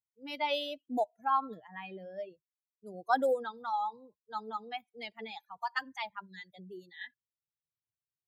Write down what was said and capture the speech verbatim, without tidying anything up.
ไม่ได้บกพร่องหรืออะไรเลยหนูก็ดูน้องๆน้องๆในในแผนกเขาก็ตั้งใจทำงานกันดีนะ